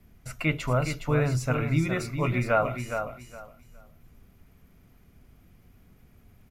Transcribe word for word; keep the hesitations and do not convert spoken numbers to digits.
Las quechuas pueden ser libres o ligadas.